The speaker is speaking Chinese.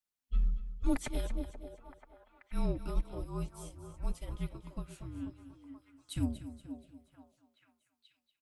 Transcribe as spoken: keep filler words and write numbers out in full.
目前因为我跟朋友一起，目前这个课数就